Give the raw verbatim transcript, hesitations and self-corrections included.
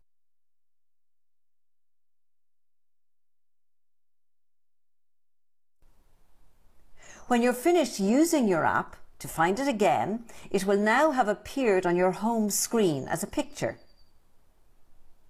When you're finished using your app, to find it again, it will now have appeared on your home screen as a picture.